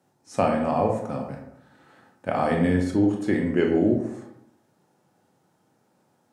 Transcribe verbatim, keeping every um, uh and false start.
seiner Aufgabe. Der eine sucht sie im Beruf,